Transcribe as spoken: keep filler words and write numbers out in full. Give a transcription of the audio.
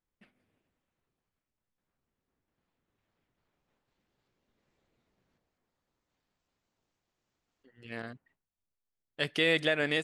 Ya. Es que, claro, en, es-